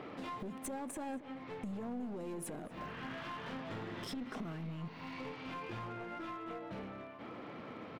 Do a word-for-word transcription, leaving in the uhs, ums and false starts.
With Delta, the only way is up. Keep climbing.